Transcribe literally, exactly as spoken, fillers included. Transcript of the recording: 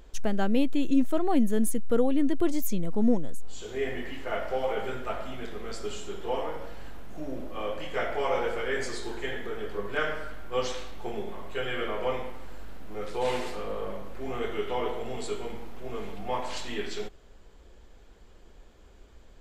Shpendameti informoi nxënësit për rolin dhe përgjegjësinë e komunës. Ne jemi pika e parë e vend takimit përmes të qytetarëve, ku uh, pika e parë e referencës kur kemi për një problem është komuna. Kjo neve na bën me thonë uh, punën e kryetarit të komunës e bën punën më të vështirë që